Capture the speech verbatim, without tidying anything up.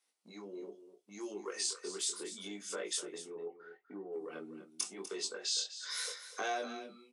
your your risk, the risk that you face within your your um, your business. Um,